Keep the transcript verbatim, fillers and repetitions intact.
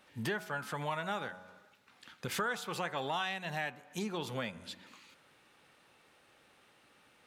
different from one another. The first was like a lion and had eagle's wings.